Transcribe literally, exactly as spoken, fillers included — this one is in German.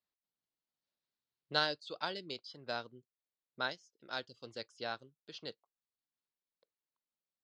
Nahezu alle Mädchen werden, meist im Alter von sechs Jahren, beschnitten.